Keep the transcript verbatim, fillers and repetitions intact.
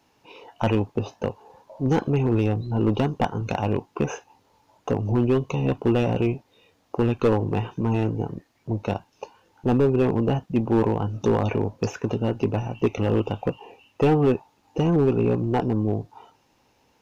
Arupus to nya meh ulian lalu jampa angka arupus to hunjung kaya pulai ari pulai kau meh mayanya muka lama bilang udah diburu antu arupus ketika tiba hati lalu takut teng teng William nak nemu